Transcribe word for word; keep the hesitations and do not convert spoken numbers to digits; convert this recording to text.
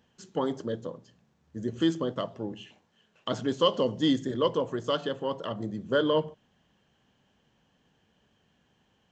point method. It's the phase point approach. As a result of this, a lot of research efforts have been developed